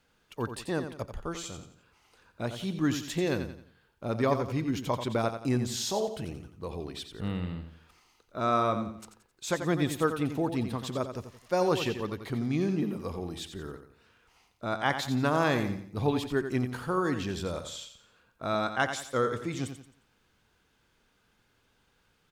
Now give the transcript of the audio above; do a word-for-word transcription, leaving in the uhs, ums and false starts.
or tempt a person. Uh, Hebrews ten, uh, the author of Hebrews talks about insulting the Holy Spirit. Mm. Um, Second Corinthians thirteen, fourteen talks about the fellowship or the communion of the Holy Spirit. Uh, Acts nine, the Holy Spirit encourages us. Uh, Acts, or Ephesians